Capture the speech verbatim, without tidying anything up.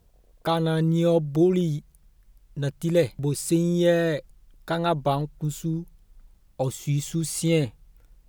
kana nio boli na tile bosenye kanga bang pusu o suisu sien